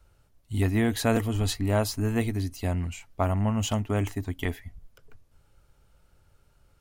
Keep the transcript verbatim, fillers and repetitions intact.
Γιατί ο εξάδελφος Βασιλιάς δε δέχεται ζητιάνους, παρά μόνο σαν του έλθει το κέφι.